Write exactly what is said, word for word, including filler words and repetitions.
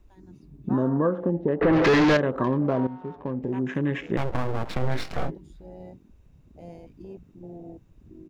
Members can check and build their account balances, contribution history, and transaction history.